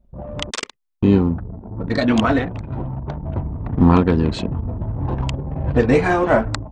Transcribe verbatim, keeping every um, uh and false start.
Tío, Te cayó mal, ¿eh? mal cayó, sí. ¿Te dejas ahora?